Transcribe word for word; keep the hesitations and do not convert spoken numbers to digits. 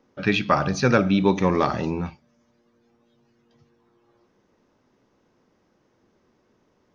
partecipare sia dal vivo che online.